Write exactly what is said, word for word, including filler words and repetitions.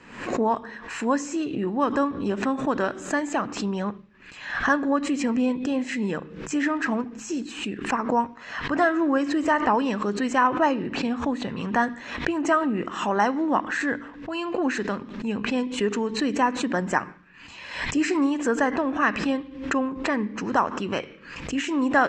火、佛系与沃登也分获得三项提名。韩国剧情片电视影《寄生虫》继续发光，不但入围最佳导演和最佳外语片候选名单，并将与《好莱坞往事》《婚姻故事》等影片角逐最佳剧本奖。迪士尼则在动画片中占主导地位。迪士尼的